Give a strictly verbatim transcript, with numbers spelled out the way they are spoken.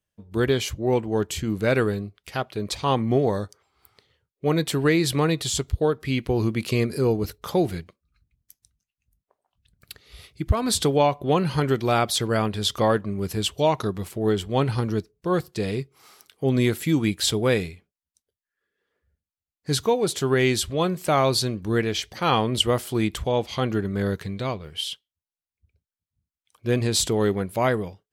British World War Two veteran Captain Tom Moore wanted to raise money to support people who became ill with COVID. He promised to walk one hundred laps around his garden with his walker before his one hundredth birthday, only a few weeks away. His goal was to raise one thousand British pounds, roughly twelve hundred American dollars. Then his story went viral.